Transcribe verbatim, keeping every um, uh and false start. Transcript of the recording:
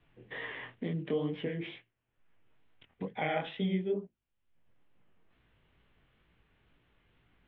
Entonces, pues, ha sido